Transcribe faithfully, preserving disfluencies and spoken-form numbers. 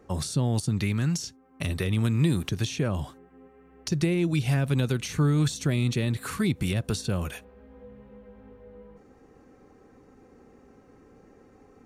Souls and Demons, and anyone new to the show. Today we have another true, strange, and creepy episode.